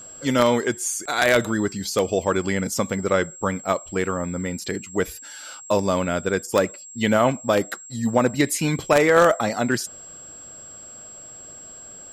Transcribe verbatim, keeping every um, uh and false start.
You know, it's, I agree with you so wholeheartedly. And it's something that I bring up later on the main stage with Alona, that it's like, you know, like you want to be a team player. I understand